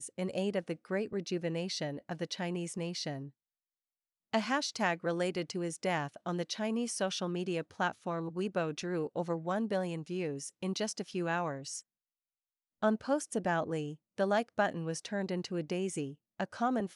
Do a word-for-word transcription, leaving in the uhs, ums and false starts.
in aid of the great rejuvenation of the Chinese nation. A hashtag related to his death on the Chinese social media platform Weibo drew over one billion views in just a few hours. On posts about Li, the like button was turned into a daisy, a common